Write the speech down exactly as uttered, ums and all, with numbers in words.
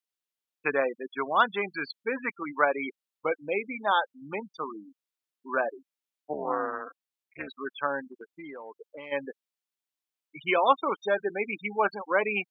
today that Ja'Wuan James is physically ready, but maybe not mentally ready for his return to the field. And he also said that maybe he wasn't ready